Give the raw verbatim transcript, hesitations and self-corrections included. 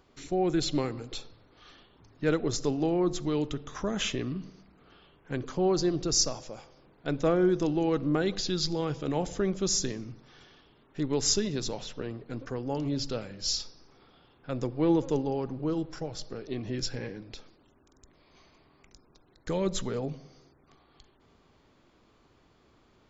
for this moment. Yet it was the Lord's will to crush him and cause him to suffer. And though the Lord makes his life an offering for sin, he will see his offspring and prolong his days. And the will of the Lord will prosper in his hand. God's will